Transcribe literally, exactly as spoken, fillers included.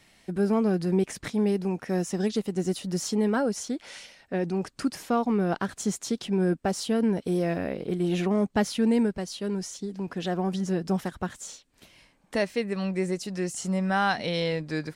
J'ai besoin de, de m'exprimer. Donc, euh, c'est vrai que j'ai fait des études de cinéma aussi. Euh, donc, toute forme artistique me passionne et, euh, et les gens passionnés me passionnent aussi. Donc, euh, j'avais envie de, d'en faire partie. Tu as fait des, donc, des études de cinéma et de, de